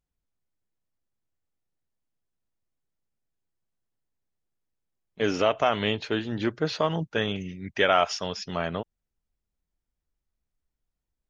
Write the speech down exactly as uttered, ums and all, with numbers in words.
Exatamente. Hoje em dia o pessoal não tem interação assim mais, não.